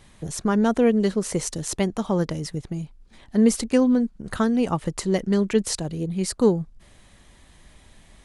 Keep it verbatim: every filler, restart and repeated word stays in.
My mother and little sister spent the holidays with me, and Mister Gilman kindly offered to let Mildred study in his school.